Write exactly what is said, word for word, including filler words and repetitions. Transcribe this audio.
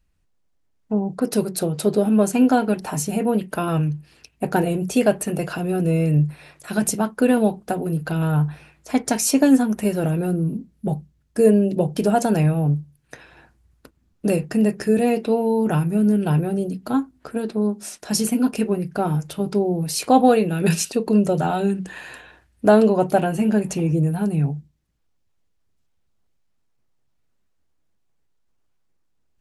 어, 그쵸, 그쵸. 저도 한번 생각을 다시 해보니까 약간 엠티 같은 데 가면은 다 같이 막 끓여 먹다 보니까 살짝 식은 상태에서 라면 먹긴, 먹기도 하잖아요. 네, 근데 그래도 라면은 라면이니까 그래도 다시 생각해보니까 저도 식어버린 라면이 조금 더 나은, 나은 것 같다라는 생각이 들기는 하네요.